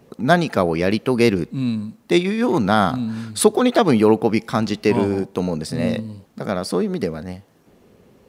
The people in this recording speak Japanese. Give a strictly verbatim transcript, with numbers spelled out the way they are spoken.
何かをやり遂げるっていうような、うん、そこに多分喜び感じてると思うんですね、うん、だからそういう意味ではね